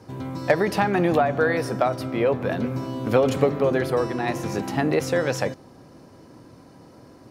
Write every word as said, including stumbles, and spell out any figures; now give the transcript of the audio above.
Every time a new library is about to be open, Village Book Builders organizes a ten day service activity.